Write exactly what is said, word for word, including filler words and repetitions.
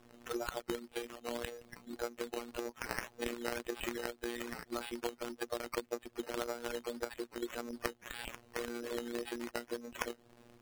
La gente no no es importante cuando es la que sigue más importante para compartir la gana de contagio precisamente el, el, ese distante no